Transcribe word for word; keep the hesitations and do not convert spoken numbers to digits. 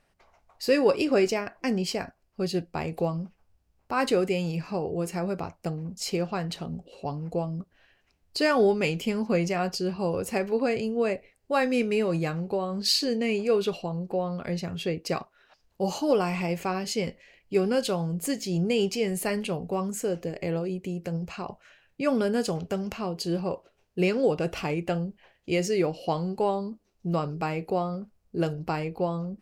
所以我一回家按一下会是白光，八九点以后我才会把灯切换成黄光，这样我每天回家之后才不会因为外面没有阳光，室内又是黄光而想睡觉。我后来还发现有那种自己内建三种光色的 L E D 灯泡，用了那种灯泡之后，连我的台灯也是有黄光、暖白光、冷白光，